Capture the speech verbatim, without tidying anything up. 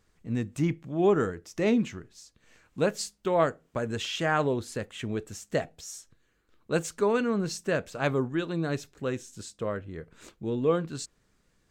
in the deep water. It's dangerous. Let's start by the shallow section with the steps. Let's go in on the steps. I have a really nice place to start here. We'll learn to